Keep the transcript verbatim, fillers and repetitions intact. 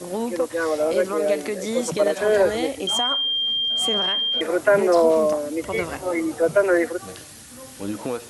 groupe et vendre quelques disques et d'être en tournée. Et ça, c'est vrai. On est trop contents, pour de vrai. Bon, du coup, on va